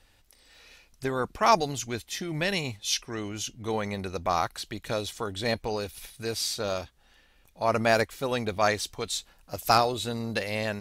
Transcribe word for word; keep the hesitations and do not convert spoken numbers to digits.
There are problems with too many screws going into the box because, for example, if this uh, automatic filling device puts a thousand and